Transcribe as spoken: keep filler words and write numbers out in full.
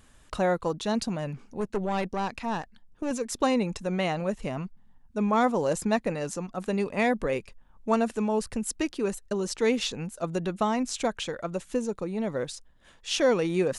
clerical gentleman with the wide black hat, who is explaining to the man with him the marvelous mechanism of the new air brake, one of the most conspicuous illustrations of the divine structure of the physical universe. Surely you have